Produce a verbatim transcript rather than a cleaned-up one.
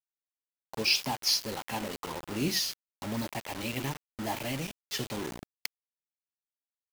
costats de la cara de color gris, amb una taca negra darrere i sota l'ull.